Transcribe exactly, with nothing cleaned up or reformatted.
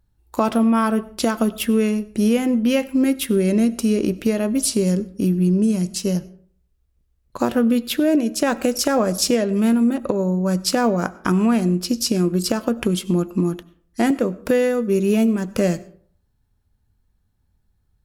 Kot omaro cako cwer pien byek me cwerne tye i pyera abicel i wi mia acel. Kot obi cwer ni cake cawa acel meno me o wa cawa angwen ci ceng obi cako tuc mot mot ento pe obi ryeny matek.